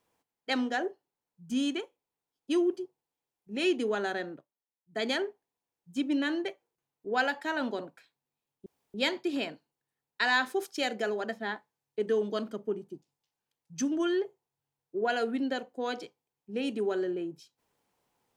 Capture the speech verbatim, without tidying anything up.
ɗemgal, diide, ƴiwdi, leydi walla renndo, dañal, jibinande walla kala gonka yanti heen alaa fof ceergal waɗataa e dow gonka politique jumbulle walla windarkooje leydi walla leydi.